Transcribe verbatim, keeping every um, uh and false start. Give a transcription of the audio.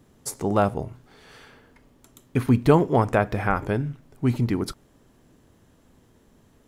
the level. If we don't want that to happen, we can do what's